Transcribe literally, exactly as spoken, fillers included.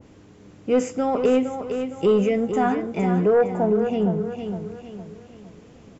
Yusno is Asian Tan and Loh Kong Heng.